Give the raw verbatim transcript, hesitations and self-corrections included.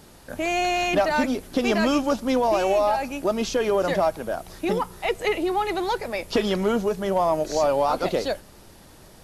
Hey, now, Doug. Can you, can hey, you move with me while hey, I walk? Doggy. Let me show you what sure. I'm talking about. He, you, it's, it, he won't even look at me. Can you move with me while, I'm, while I walk? Okay, okay. Sure.